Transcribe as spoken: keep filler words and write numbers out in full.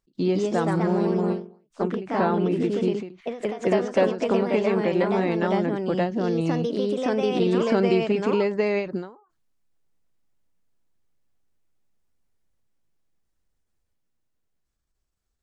y está, y está muy, muy complicado, muy difícil. Esos casos como que siempre le mueven a uno el corazón y, y son difíciles, y son de, difíciles, son de, difíciles ver, ¿no? de ver, ¿no?